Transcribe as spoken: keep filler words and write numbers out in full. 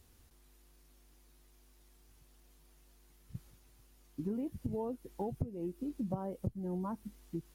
The lift was operated by a pneumatic system.